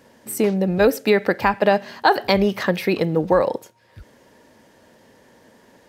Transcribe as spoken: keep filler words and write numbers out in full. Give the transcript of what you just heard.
consume the most beer per capita of any country in the world.